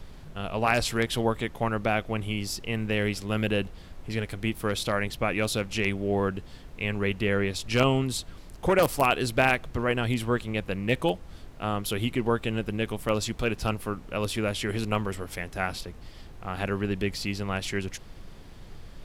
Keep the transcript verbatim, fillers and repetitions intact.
Uh, Elias Ricks will work at cornerback when he's in there. He's limited. He's going to compete for a starting spot. You also have Jay Ward and Ray Darius Jones. Cordell Flott is back, but right now he's working at the nickel. Um, so he could work in at the nickel for L S U. Played a ton for L S U last year. His numbers were fantastic. Uh, had a really big season last year as a tr-